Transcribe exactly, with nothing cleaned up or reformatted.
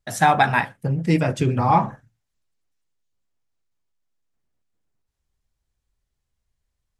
Tại sao bạn lại tính thi vào trường đó?